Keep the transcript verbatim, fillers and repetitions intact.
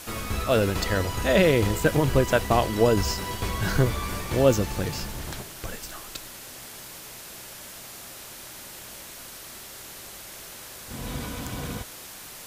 Oh, that'd been terrible. Hey, it's that one place I thought was was a place, but it's not.